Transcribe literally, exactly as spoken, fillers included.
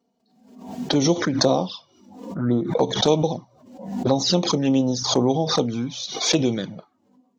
Deux jours plus tard, le octobre, l'ancien Premier ministre Laurent Fabius fait de même.